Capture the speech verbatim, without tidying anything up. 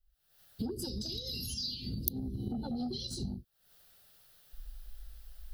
很简单啊，和我没关系。